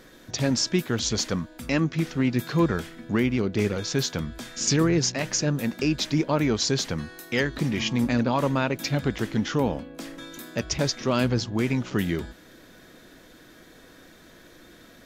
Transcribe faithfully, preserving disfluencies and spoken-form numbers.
ten speaker system, M P three decoder, radio data system, Sirius X M and H D audio system, air conditioning and automatic temperature control. A test drive is waiting for you.